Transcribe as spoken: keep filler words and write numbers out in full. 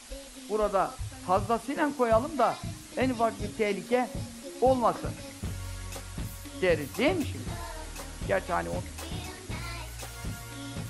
burada fazlasıyla koyalım da en ufak bir tehlike olmasın deriz değil mi şimdi? Gerçi hani o